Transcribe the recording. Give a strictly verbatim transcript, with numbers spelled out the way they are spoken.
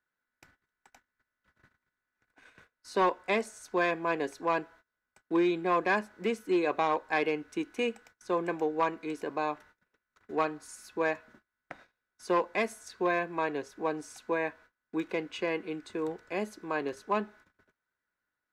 So x squared minus one. We know that this is about identity. So number one is about one square. So x squared minus one square we can change into s minus one.